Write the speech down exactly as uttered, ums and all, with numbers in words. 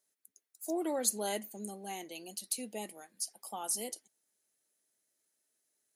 Four doors led from the landing into two bedrooms, a closet,